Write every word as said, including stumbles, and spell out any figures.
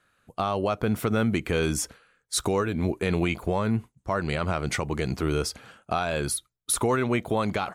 uh, weapon for them because scored in in week one. Pardon me, I'm having trouble getting through this. Uh, scored in week one, got